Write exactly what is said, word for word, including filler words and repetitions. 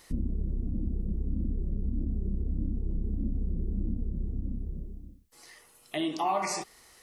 And in August